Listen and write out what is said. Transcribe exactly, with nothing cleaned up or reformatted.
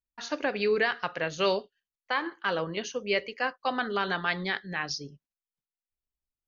Va sobreviure a presó tant a la Unió Soviètica com en l'Alemanya nazi.